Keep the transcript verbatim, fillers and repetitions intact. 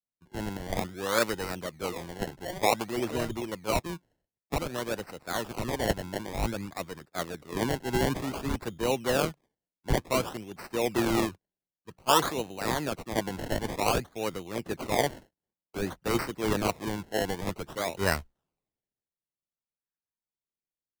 depending on wherever they end up building it in. Probably is going to be LeBron. I don't know that it's a thousand. I know they have a memorandum of, an, of agreement with the N C C to build there. My question would still be the parcel of land that's now been set aside for the rink itself. There's basically enough room for the rink itself. Yeah.